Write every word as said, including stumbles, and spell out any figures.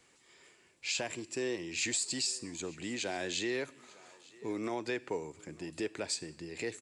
Charité et justice nous obligent à agir au nom des pauvres, des déplacés, des réfugiés.